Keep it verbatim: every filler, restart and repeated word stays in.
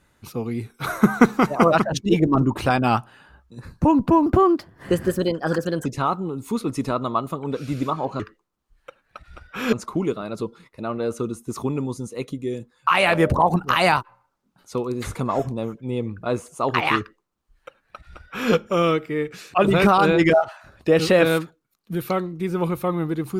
Sorry. Ja, Stegemann, du kleiner Punkt, Punkt, Punkt. Das, das, mit den, also das mit den Zitaten und Fußballzitaten am Anfang, und die, die machen auch ganz coole rein. Also, keine Ahnung, so das, das Runde muss ins Eckige. Eier, wir brauchen Eier. So, das kann man auch ne- nehmen. Also, das ist auch okay. Eier. Okay. Olli Kahn, äh, Digga. Der äh, Chef. Äh, wir fangen, diese Woche fangen wir mit dem Fußball